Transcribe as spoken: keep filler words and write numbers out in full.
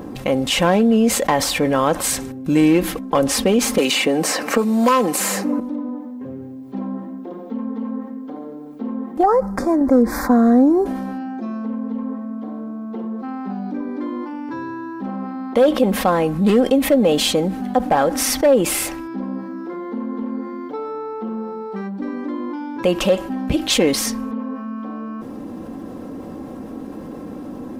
and Chinese astronauts live on space stations for months. What can they find? They can find new information about space. They take pictures.